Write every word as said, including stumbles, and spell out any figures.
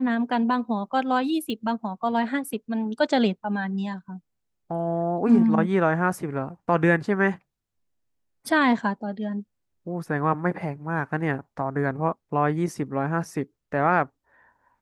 น้ำกันบางหอก็ร้อยยี่สิบบางหอก็ร้อยห้าสิบมันก็จะเรทประมาณเนี้ยค่ะอ๋ออุ้ยอืมร้อยยี่ร้อยห้าสิบเหรอต่อเดือนใช่ไหมใช่ค่ะต่อเดือนโอ้แสดงว่าไม่แพงมากนะเนี่ยต่อเดือนเพราะร้อยยี่สิบร้อยห้าสิบแต่ว่า